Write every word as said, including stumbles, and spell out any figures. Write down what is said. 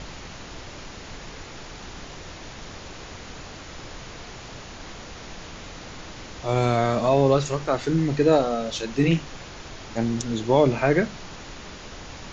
اه آه والله اتفرجت على فيلم كده شدني، كان من اسبوع ولا حاجه.